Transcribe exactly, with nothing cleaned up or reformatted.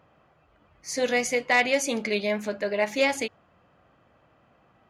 Sus recetarios incluyen fotografías e